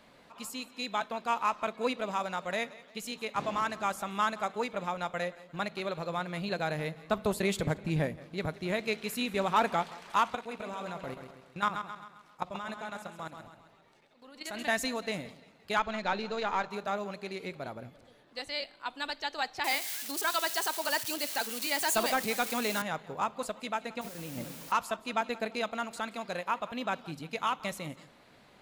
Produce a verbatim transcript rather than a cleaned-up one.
किसी की बातों का आप पर कोई प्रभाव ना पड़े, किसी के अपमान का सम्मान का कोई प्रभाव ना पड़े, मन केवल भगवान में ही लगा रहे, तब तो श्रेष्ठ भक्ति है। ये भक्ति है कि किसी व्यवहार का आप पर कोई प्रभाव ना पड़े, ना अपमान का ना सम्मान का। गुरुजी संत ऐसे ही होते हैं कि आप उन्हें गाली दो या आरती उतारो, उनके लिए एक बराबर है। जैसे अपना बच्चा तो अच्छा है, दूसरा का बच्चा सबको गलत क्यों दिखता गुरुजी? ऐसा सबका ठेका क्यों लेना है आपको? आपको सबकी बातें क्यों करनी है? आप सबकी बातें करके अपना नुकसान क्यों कर रहे हैं? आप अपनी बात कीजिए कि आप कैसे हैं।